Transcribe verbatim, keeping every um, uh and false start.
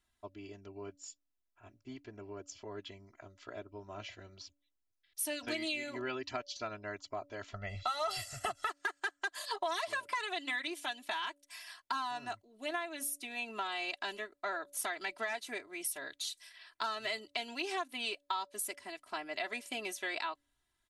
I'll be in the woods, um, deep in the woods, foraging um, for edible mushrooms. So, so when you... You really touched on a nerd spot there for me. Oh, well, I have kind of a nerdy fun fact. Um, mm. When I was doing my under, or sorry, my graduate research, um, and, and we have the opposite kind of climate. Everything is very out.